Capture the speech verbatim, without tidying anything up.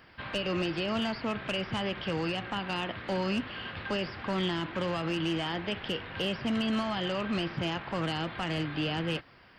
pero me llevo la sorpresa de que voy a pagar hoy, pues con la probabilidad de que ese mismo valor me sea cobrado para el día de hoy.